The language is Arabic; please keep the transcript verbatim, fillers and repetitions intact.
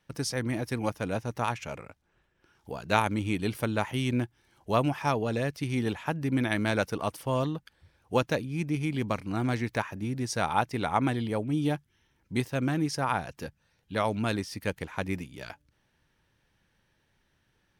وتسعمائة وثلاثة عشر، ودعمه للفلاحين ومحاولاته للحد من عمالة الأطفال، وتأييده لبرنامج تحديد ساعات العمل اليومية بثمان ساعات لعمال السكك الحديدية.